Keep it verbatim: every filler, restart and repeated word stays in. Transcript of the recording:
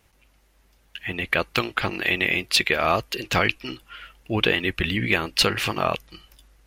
Eine Gattung kann eine einzige Art enthalten oder eine beliebige Anzahl von Arten.